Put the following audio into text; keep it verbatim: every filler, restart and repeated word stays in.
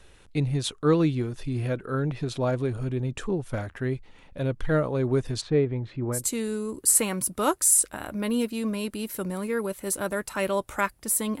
In his early youth, he had earned his livelihood in a tool factory, and apparently with his savings, he went to Sam's books. Uh, many of you may be familiar with his other title, Practicing